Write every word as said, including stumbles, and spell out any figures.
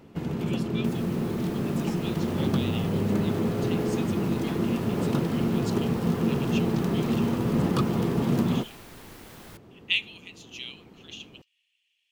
Angle hits Joe and Christian with